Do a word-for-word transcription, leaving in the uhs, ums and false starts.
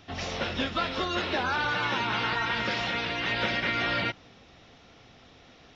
de faculdade.